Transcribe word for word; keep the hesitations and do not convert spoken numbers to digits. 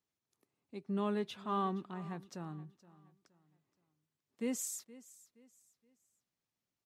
Acknowledge harm I have done. This